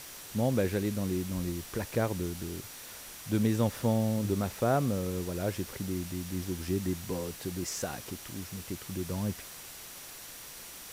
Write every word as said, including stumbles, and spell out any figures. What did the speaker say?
Bon, ben, j'allais dans les, dans les placards de, de, de mes enfants, de ma femme. Euh, voilà, j'ai pris des, des, des objets, des bottes, des sacs et tout. Je mettais tout dedans. Et puis